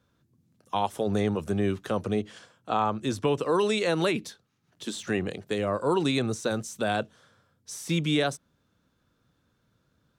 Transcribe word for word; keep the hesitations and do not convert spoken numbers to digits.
awful name of the new company, um, is both early and late to streaming. They are early in the sense that C B S